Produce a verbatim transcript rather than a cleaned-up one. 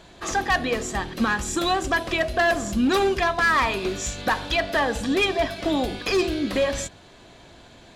Sua cabeça, mas suas baquetas nunca mais. Baquetas Liverpool, indestrutível.